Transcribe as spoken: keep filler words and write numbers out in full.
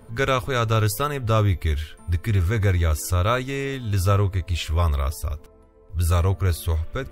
Geraxuya daristanê dawî kir, dikir vegeriya Sarayê li zarokekî şivan rasat. Bi zarok re sohbet